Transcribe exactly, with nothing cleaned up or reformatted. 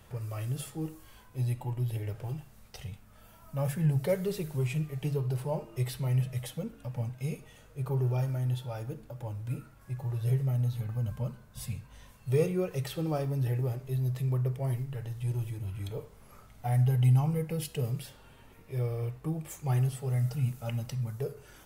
upon minus four is equal to z upon three. Now if you look at this equation, it is of the form x minus x one upon a equal to y minus y one upon b equal to z minus z one upon c, where your x one, y one, z one is nothing but the point, that is zero, zero, zero, and the denominators terms uh, two, minus four and three are nothing but the